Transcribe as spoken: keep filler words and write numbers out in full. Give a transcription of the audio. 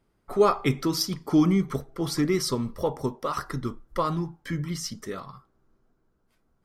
Aqua est aussi connu pour posséder son propre parc de panneaux publicitaires.